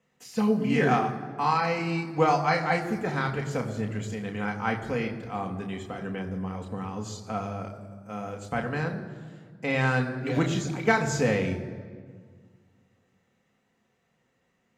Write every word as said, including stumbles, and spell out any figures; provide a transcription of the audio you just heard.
So weird. Yeah, I well, I I think the haptic stuff is interesting. I mean, I I played, um, the new Spider-Man, the Miles Morales, uh uh, Spider-Man, and which is I gotta say